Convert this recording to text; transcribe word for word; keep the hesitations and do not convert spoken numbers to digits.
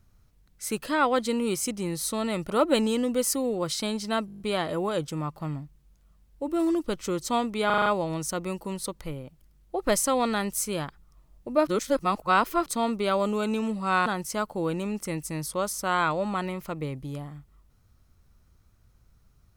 Sika a wɔgye no yɛ sidi nson ne mpɛ. Rɔbani no besi wo wɔ hyɛn gyinabea a ɛwɔ adwuma kɔ no. Wobɛhunu petrol tɔnbea wɔ wo nsa benkum so pɛɛ. Wopɛ sɛ wonante a, wobɛfrɛ bankɔ afa tɔnbea wɔ no anim hɔ a nante akɔ w'anim tentensoɔ saa a woma ne mfa baabia.